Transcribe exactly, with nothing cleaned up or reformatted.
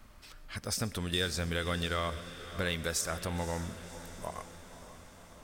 Hát azt nem tudom, hogy érzelmileg annyira beleinvestáltam magam